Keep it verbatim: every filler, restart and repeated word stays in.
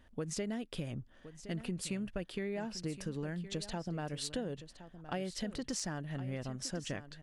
Wednesday night came, and consumed by curiosity to learn just how the matter stood, I attempted to sound Henriette on the subject.